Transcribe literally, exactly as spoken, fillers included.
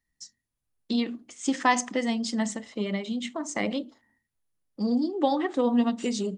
e se faz presente nessa feira, a gente consegue um bom retorno, eu acredito.